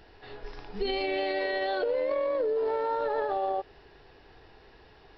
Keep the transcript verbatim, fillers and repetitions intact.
Still